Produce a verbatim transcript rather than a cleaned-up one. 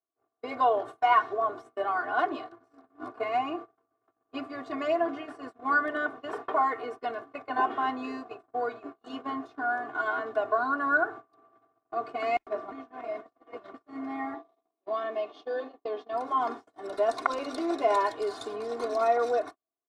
big old fat lumps that aren't onions, okay? If your tomato juice is warm enough, this part is going to thicken up on you before you even turn on the burner, okay? Because when you're juice in there, you want to make sure that there's no lumps, and the best way to do that is to use a wire whip